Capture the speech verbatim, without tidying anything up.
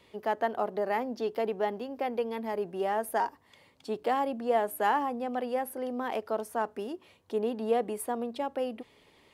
peningkatan orderan jika dibandingkan dengan hari biasa. Jika hari biasa hanya merias lima ekor sapi, kini dia bisa mencapai